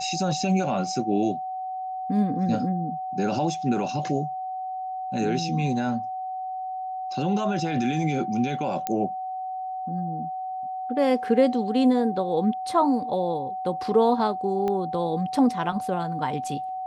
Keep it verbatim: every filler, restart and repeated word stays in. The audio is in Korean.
시선 신경 안 쓰고 음, 음, 그냥 음. 내가 하고 싶은 대로 하고 그냥 열심히 음. 그냥 자존감을 제일 늘리는 게 문제일 것 같고 음. 그래, 그래도 우리는 너 엄청, 어, 너 부러워하고, 너 엄청 자랑스러워하는 거 알지?